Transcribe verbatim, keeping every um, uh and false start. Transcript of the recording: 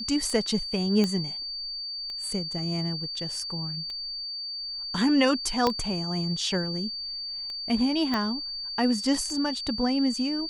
do such a thing, isn't it?" said Diana with just scorn. "I'm no telltale, Anne Shirley. And anyhow, I was just as much to blame as you.